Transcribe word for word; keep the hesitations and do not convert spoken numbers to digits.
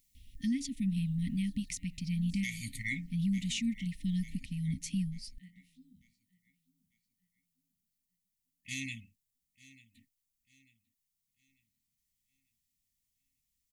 A letter from him might now be expected any day, okay. And he would assuredly follow quickly on its heels.